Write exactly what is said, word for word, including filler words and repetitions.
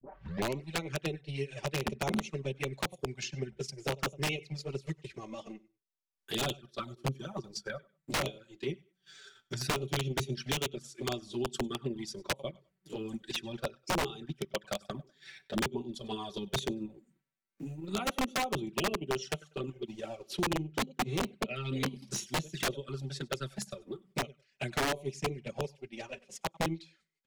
Und wie lange hat denn die, hat der Gedanke schon bei dir im Kopf rumgeschimmelt, bis du gesagt hast, nee, jetzt müssen wir das wirklich mal machen? Ja, ich würde sagen, fünf Jahre sind es her, ja. äh, Idee. Es ist halt natürlich ein bisschen schwierig, das immer so zu machen, wie ich es im Kopf habe. Und ich wollte halt immer einen Videopodcast haben, damit man uns immer so ein bisschen live in Farbe sieht, ja, wie der Chef dann über die Jahre zunimmt. Mhm. Ähm, das lässt sich also alles ein bisschen besser festhalten. Ne? Ja, dann kann man auch nicht sehen, wie der Host über die Jahre etwas abnimmt.